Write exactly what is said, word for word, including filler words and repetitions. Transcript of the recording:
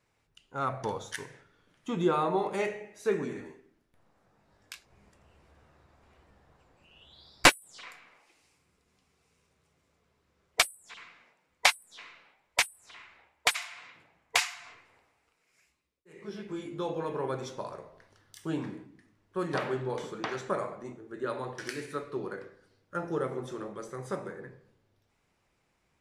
A posto. Chiudiamo e seguitemi. Eccoci qui dopo la prova di sparo. Quindi togliamo i bossoli già sparati, vediamo anche che l'estrattore ancora funziona abbastanza bene.